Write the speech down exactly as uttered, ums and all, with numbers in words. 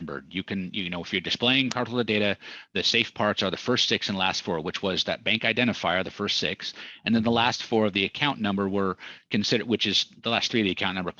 You can, you know, if you're displaying cardholder data, the safe parts are the first six and last four, which was that bank identifier, the first six, and then the last four of the account number were considered, which is the last three of the account number